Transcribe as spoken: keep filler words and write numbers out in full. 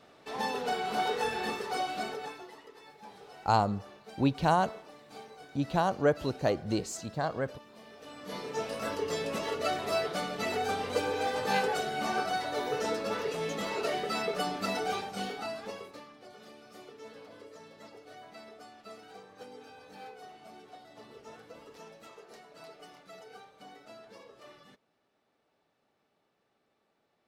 Um, we can't, you can't replicate this. You can't replicate.